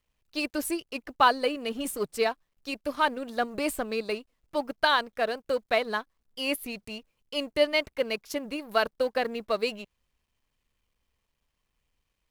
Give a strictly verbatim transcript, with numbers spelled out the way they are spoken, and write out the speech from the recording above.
ਕੀ ਤੁਸੀਂ ਇੱਕ ਪਲ ਲਈ ਨਹੀਂ ਸੋਚਿਆ ਕੀ ਤੁਹਾਨੂੰ ਲੰਬੇ ਸਮੇਂ ਲਈ ਭੁਗਤਾਨ ਕਰਨ ਤੋਂ ਪਹਿਲਾਂ ਏ ਸੀ ਟੀ ਇੰਟਰਨੈੱਟ ਕੁਨੈਕਸ਼ਨ ਦੀ ਵਰਤੋਂ ਕਰਨੀ ਪਵੇਗੀ?